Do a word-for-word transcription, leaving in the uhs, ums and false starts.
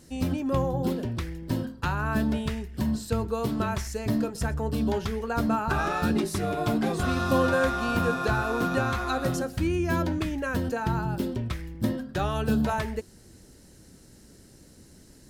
Mini-monde, Annie Sogoma, c'est comme ça qu'on dit bonjour là-bas. Annie Sogoma. Suivons le guide Daouda avec sa fille Aminata dans le van des